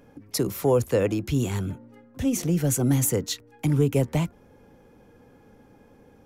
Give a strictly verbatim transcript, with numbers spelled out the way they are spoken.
to four thirty p m Please leave us a message and we'll get back